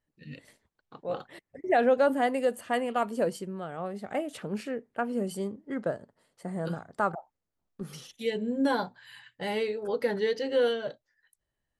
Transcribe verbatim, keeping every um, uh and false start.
对，好我吧。我就想说，刚才那个猜那个蜡笔小新嘛，然后我就想，哎，城市蜡笔小新，日本，想想哪儿？大阪。天呐，哎，我感觉这个。